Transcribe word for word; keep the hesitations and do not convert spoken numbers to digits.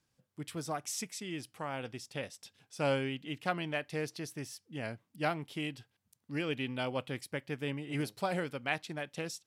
which was like six years prior to this test. So he'd, he'd come in that test, just this, you know, young kid, really didn't know what to expect of him. He was player of the match in that test.